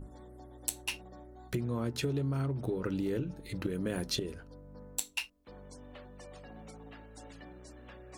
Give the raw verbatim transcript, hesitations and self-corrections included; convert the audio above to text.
Pingo achole mar gor liel e dwe me achiel.